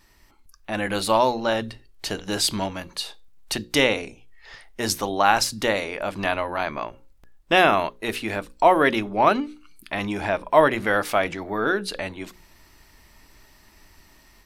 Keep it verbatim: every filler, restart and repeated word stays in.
And it has all led to this moment. Today is the last day of NaNoWriMo. Now, if you have already won, and you have already verified your words, and you've